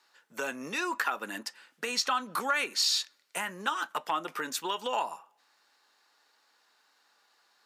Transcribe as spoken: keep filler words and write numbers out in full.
The new covenant based on grace and not upon the principle of law.